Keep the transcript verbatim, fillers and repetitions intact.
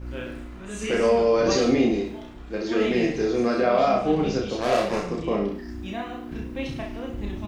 pero versión mini, versión mini, entonces uno allá va, pum, se toma la foto con...